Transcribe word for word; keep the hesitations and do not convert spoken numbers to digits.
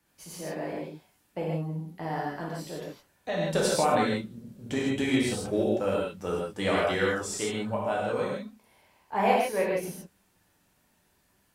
necessarily been uh, understood. And just finally, do, do you support the, the, the idea of the scheme, what they're doing? I absolutely support